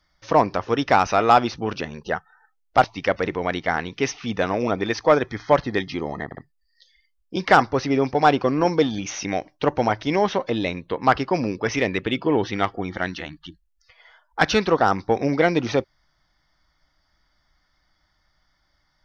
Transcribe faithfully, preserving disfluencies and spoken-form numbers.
affronta fuori casa l'Avis Burgentia, partita per i pomaricani, che sfidano una delle squadre più forti del girone. In campo si vede un Pomarico non bellissimo, troppo macchinoso e lento, ma che comunque si rende pericoloso in alcuni frangenti. A centrocampo un grande Giuseppe